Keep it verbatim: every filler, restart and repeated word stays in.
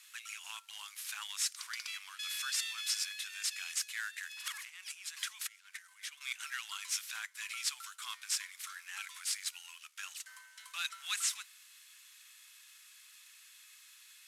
The oblong phallus cranium are the first glimpses into this guy's character, and he's a trophy hunter, which only underlines the fact that he's overcompensating for inadequacies below the belt. But what's with...